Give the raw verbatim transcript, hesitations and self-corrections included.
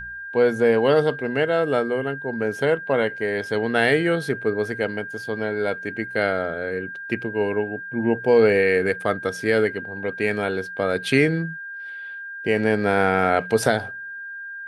Pues de buenas a primeras las logran convencer para que se una a ellos y pues básicamente son el- la típica, el típico gru- grupo de, de fantasía de que por ejemplo tienen al espadachín, tienen a, pues a,